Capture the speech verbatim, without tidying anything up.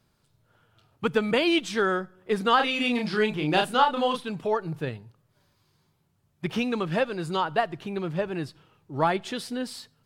But the major is not eating and drinking. That's not the most important thing. The kingdom of heaven is not that. The kingdom of heaven is righteousness,